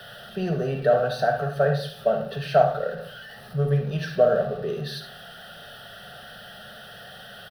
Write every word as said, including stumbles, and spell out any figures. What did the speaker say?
He laid down a sacrifice fund to Shocker, moving each runner up a base.